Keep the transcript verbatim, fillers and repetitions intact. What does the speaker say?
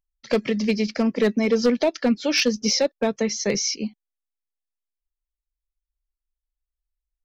предвидеть конкретный результат к концу шестьдесят пятой сессии.